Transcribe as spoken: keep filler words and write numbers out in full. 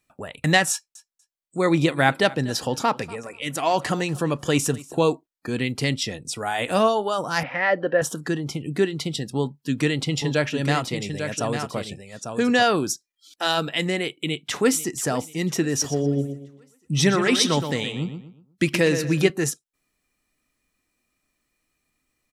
way. And that's where we get wrapped up in this whole topic. Is like, it's all coming from a place of, quote, good intentions, right? Oh, well, I had the best of good inten- good intentions. Well, do good intentions well, actually amount to anything? That's always a question. That's always Who knows? Um, and then it and it twists and it itself twists, into this whole generational, generational thing because we get this